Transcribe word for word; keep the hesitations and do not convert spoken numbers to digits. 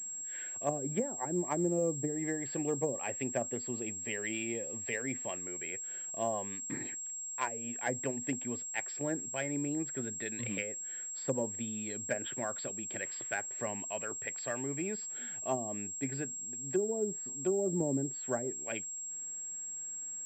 Uh, yeah, I'm I'm in a very, very similar boat. I think that this was a very, very fun movie. Um, I I don't think it was excellent by any means because it didn't Mhm. hit some of the benchmarks that we can expect from other Pixar movies. Um, because it there was there was moments, right? Like